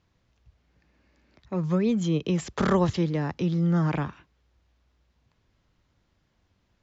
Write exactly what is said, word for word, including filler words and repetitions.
выйди из профиля ильнара